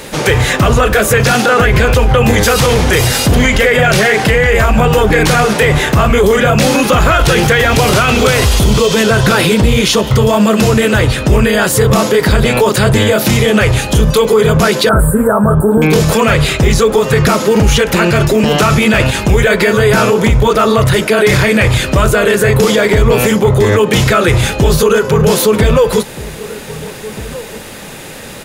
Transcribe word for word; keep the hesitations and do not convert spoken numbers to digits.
আল্লাহর কাছে জানটা রাইখা চোখটা মুইছা দৌড়তে তুই কে আর হে কে আমার লগে ডালতে আমি হইলা মুরুদা হাত এইটাই আমার রানওয়ে ছোটবেলার কাহিনী সব তো আমার মনে নাই মনে আছে বাপে খালি কথা দিয়া ফিরে নাই যুদ্ধ কইরা বাইচা আছি আমার কোনো দুঃখ নাই এই জগতে কাপুরুষের থাকার কোনো দাবি নাই মইরা গেলে আরো বিপদ আল্লাহ থাইকা রেহাই নাই বাজারে যাই কইয়া গেল ফিরবো কইলো বিকালে বছরের পর বছর গেল